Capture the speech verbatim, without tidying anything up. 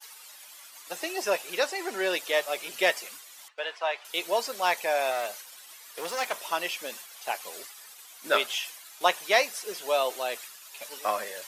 the thing is, like, he doesn't even really get, like, he gets him, but it's like, it wasn't like a, it wasn't like a punishment tackle, no. which, like, Yates as well, like, oh, yeah.